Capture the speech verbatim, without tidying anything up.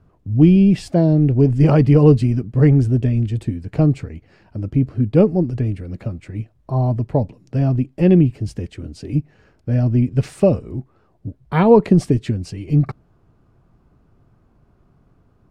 We stand with the ideology that brings the danger to the country, and the people who don't want the danger in the country are the problem. They are the enemy constituency. They are the, the foe. Our constituency, including